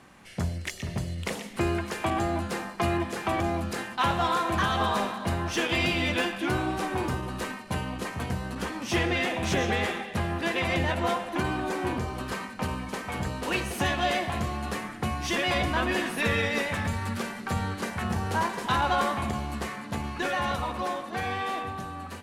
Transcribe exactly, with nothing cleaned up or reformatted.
Avant, avant, je ris de tout. J'aimais, j'aimais, rêver n'importe où. Oui, c'est vrai, j'aimais m'amuser. Avant de la rencontrer.